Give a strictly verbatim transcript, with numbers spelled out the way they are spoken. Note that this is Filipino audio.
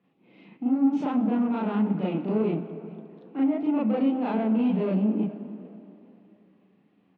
Nung sanggang marami da ito eh. Anya ti mabalin nga aramidon it